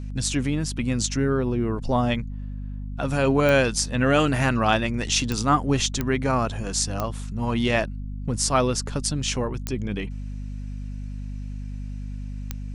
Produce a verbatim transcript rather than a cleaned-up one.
Mister Venus begins drearily replying, of her words in her own handwriting that she does not wish to regard herself, nor yet, when Silas cuts him short with dignity.